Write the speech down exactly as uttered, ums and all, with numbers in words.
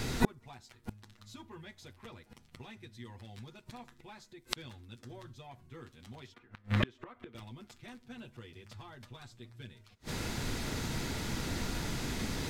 Good plastic. Supermix acrylic blankets your home with a tough plastic film that wards off dirt and moisture. Destructive elements can't penetrate its hard plastic finish.